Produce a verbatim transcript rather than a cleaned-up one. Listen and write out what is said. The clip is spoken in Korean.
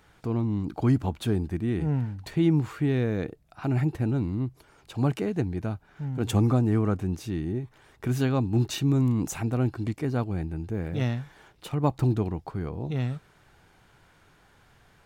또는 고위 법조인들이 음. 퇴임 후에 하는 행태는 정말 깨야 됩니다. 음. 그런 전관예우라든지. 그래서 제가 뭉치면 산다는 금기 깨자고 했는데 예. 철밥통도 그렇고요. 예.